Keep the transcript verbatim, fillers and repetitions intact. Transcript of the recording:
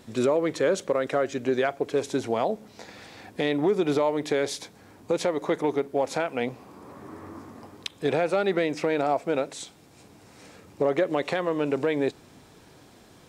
dissolving test, but I encourage you to do the Apple test as well. And with the dissolving test, let's have a quick look at what's happening. It has only been three and a half minutes, but I'll get my cameraman to bring this.